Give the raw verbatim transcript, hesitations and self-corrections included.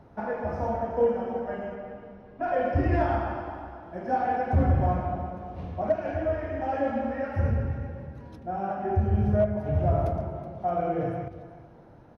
ade pasa o ko na ko pe na etia eja ade ko ba oda ade no ni na yo mu ya na ye tu ni fe ko hallelujah